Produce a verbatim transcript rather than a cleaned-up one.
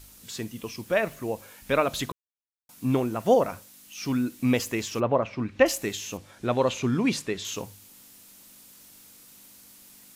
sentito superfluo, però la psicologia non lavora sul me stesso, lavora sul te stesso, lavora su lui stesso.